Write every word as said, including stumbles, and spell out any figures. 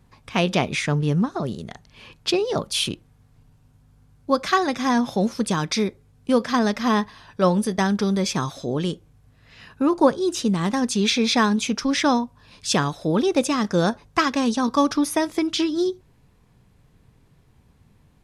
开展双边贸易呢，真有趣。我看了看红腹角雉，又看了看笼子当中的小狐狸。如果一起拿到集市上去出售，小狐狸的价格大概要高出三分之一。